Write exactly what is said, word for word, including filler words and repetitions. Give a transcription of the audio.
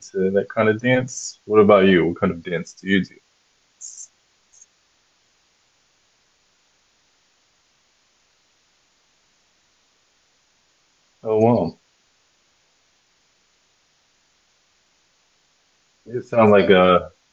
to that kind of dance. What about you? What kind of dance do you do? Oh, wow. You sound like a